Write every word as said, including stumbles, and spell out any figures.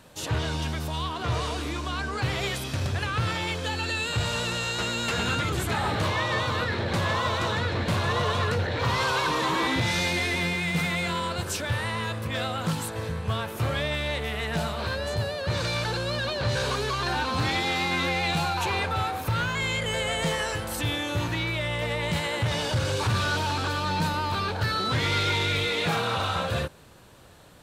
Challenge before the whole human race, and I ain't gonna lose. And I need to go on, on, on. We are the champions, my friends, and we'll keep on fighting till the end. We are the